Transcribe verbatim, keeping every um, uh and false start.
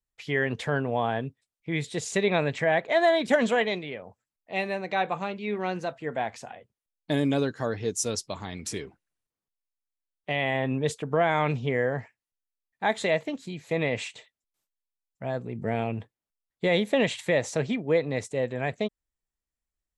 here in turn one. He was just sitting on the track, and then he turns right into you. And then the guy behind you runs up your backside. And another car hits us behind too. And Mister Brown here, actually, I think he finished, Bradley Brown. Yeah, he finished fifth, so he witnessed it. And I think